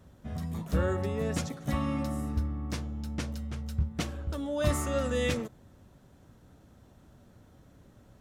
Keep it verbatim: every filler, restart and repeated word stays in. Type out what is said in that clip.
Impervious to grief, I'm whistling.